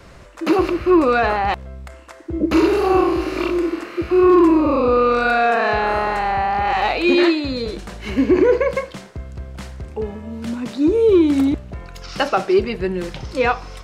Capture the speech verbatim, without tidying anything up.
Oh, Magie. Das war Babywindel. Ja.